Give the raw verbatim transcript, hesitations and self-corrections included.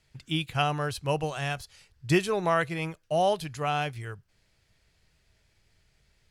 e-commerce, mobile apps, digital marketing, all to drive your